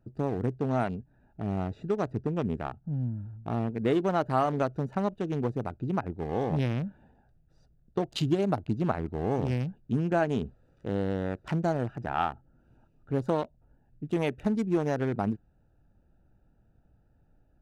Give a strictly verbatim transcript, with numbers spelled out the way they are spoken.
부터 오랫동안 아, 시도가 됐던 겁니다. 음. 아, 네이버나 다음 같은 상업적인 곳에 맡기지 말고 예. 또 기계에 맡기지 말고 예. 인간이 에, 판단을 하자. 그래서 일종의 편집위원회를 만들